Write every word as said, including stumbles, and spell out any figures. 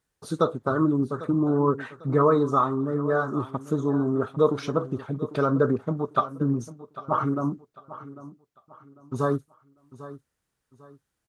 بسيطة تتعمل ويقيموا جوائز عينية، يحفزوا ويحضروا. الشباب بيحبوا الكلام ده، بيحبوا التحفيز. واحنا زي